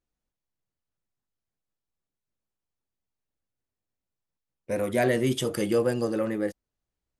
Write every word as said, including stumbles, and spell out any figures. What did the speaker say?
Pero ya le he dicho que yo vengo de la universidad.